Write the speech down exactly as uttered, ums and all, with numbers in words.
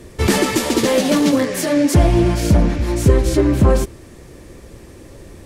Playing with temptation, searching for